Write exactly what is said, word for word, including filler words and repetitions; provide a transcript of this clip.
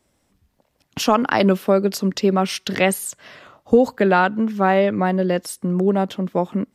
schon eine Folge zum Thema Stress hochgeladen, weil meine letzten Monate und Wochen